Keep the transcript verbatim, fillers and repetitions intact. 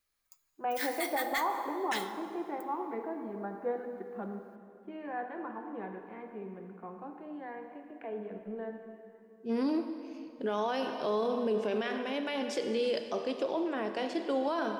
Mang theo cái tripod, đúng rồi, cái cái tripod để có gì mà kê lên chụp hình. Chứ à, nếu mà không nhờ được ai thì mình còn có cái à, cái cái cây dựng lên. Ừ. Rồi, ừ, mình phải mang mấy mấy anh xịn đi ở cái chỗ mà cây xích đu á.